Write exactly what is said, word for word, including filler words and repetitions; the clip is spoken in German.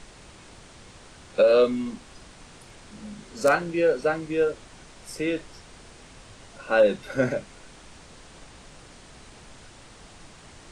Ähm, sagen wir, sagen wir, zählt halb.